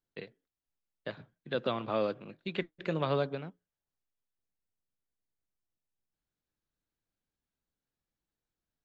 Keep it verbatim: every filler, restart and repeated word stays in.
এ, আহ, এটা তো আমার ভালো লাগবে না। ক্রিকেট কেন ভালো লাগবে না?